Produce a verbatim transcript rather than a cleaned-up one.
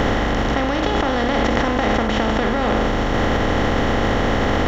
I'm waiting for Lynette to come back from Shelford Road.